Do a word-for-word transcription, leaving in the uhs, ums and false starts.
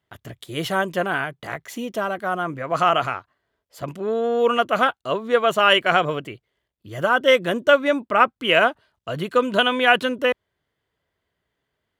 अत्र केषाञ्चन ट्याक्सीचालकानां व्यवहारः सम्पूर्णतः अव्यावसायिकः भवति, यदा ते गन्तव्यं प्राप्य अधिकं धनं याचन्ते।